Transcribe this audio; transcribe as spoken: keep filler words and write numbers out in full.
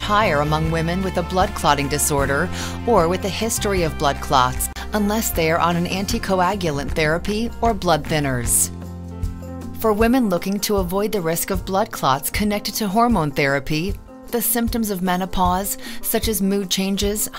higher among women with a blood clotting disorder or with a history of blood clots, unless they are on an anticoagulant therapy or blood thinners. For women looking to avoid the risk of blood clots connected to hormone therapy, the symptoms of menopause, such as mood changes,